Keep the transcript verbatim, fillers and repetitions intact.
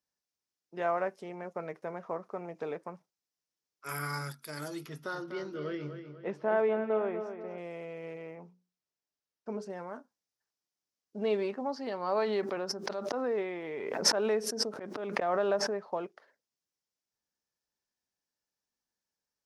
Y ahora aquí me conecté mejor con mi teléfono. Ah, caray, ¿qué estabas viendo, güey? Estaba viendo, este... ¿Cómo se llama? Ni vi cómo se llamaba, oye, pero se trata de... Sale ese sujeto, el que ahora la hace de Hulk.